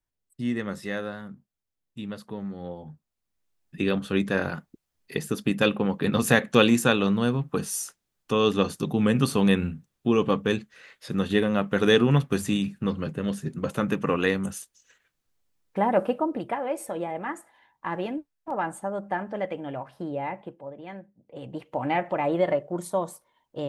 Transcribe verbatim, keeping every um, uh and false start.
Sí, demasiada. Y más como, digamos, ahorita este hospital como que no se actualiza a lo nuevo, pues todos los documentos son en puro papel. Se nos llegan a perder unos, pues sí, nos metemos en bastante problemas. Claro, qué complicado eso. Y además, habiendo avanzado tanto la tecnología, que podrían eh, disponer por ahí de recursos